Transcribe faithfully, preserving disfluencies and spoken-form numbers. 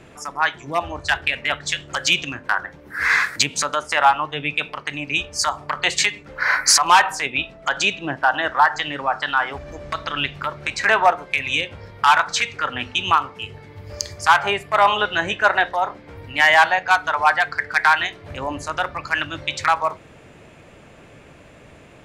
सभा युवा मोर्चा के अध्यक्ष अजीत मेहता ने जिप सदस्य रानो देवी के प्रतिनिधि सह प्रतिष्ठित समाज सेवी अजीत मेहता ने राज्य निर्वाचन आयोग को पत्र लिखकर पिछड़े वर्ग के लिए आरक्षित करने की मांग की है। साथ ही इस पर अमल नहीं करने पर न्यायालय का दरवाजा खटखटाने एवं सदर प्रखंड में पिछड़ा वर्ग